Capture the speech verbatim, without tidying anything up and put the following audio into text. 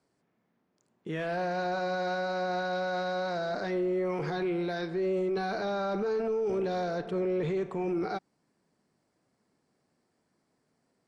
يا أيها الذين آمنوا لا تلهكم